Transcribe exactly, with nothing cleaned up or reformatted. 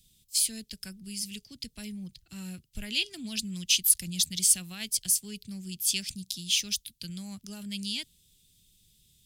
все это как бы извлекут и поймут. А параллельно можно научиться, конечно, рисовать, освоить новые техники, еще что-то, но главное не это.